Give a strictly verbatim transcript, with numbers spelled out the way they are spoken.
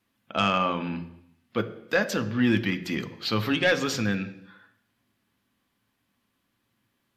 Um, but that's a really big deal. So for you guys listening,